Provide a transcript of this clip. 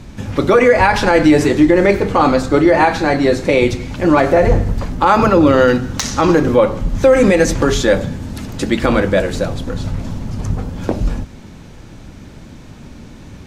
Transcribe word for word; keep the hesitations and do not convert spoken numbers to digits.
But go to your action ideas. If you're going to make the promise, go to your action ideas page and write that in. I'm going to learn, I'm going to devote thirty minutes per shift to becoming a better salesperson.